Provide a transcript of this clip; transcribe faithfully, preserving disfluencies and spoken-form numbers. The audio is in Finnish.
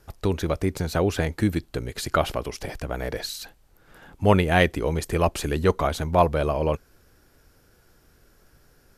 tunsivat itsensä usein kyvyttömiksi kasvatustehtävän edessä. Moni äiti omisti lapsille jokaisen valveillaolon